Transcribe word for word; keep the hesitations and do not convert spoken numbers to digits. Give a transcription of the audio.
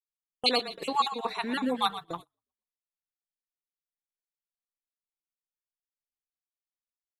ثلاث اوض وحمام ومطبخ.